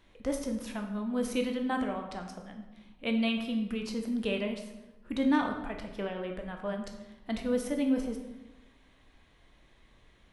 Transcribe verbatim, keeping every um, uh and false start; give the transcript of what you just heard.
Distance from whom was seated another old gentleman, in nankeen breeches and gaiters, who did not look particularly benevolent, and who was sitting with his